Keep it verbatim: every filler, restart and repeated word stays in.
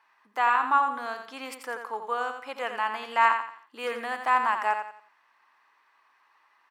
दा मावनो गिरिस्थोरखौबो फेदेरनानै ला, लिरनो दा नागार।